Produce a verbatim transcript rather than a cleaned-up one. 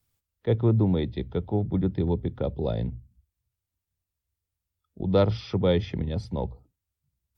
Как вы думаете, каков будет его пикап-лайн? Удар, сшибающий меня с ног.